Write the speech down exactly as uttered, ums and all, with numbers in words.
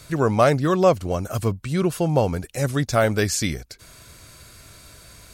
You remind your loved one of a beautiful moment every time they see it.